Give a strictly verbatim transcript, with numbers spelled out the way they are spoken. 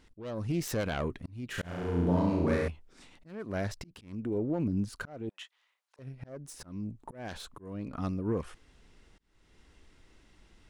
Well, he set out, and he traveled a long way, and at last he came to a woman's cottage that had some grass growing on the roof.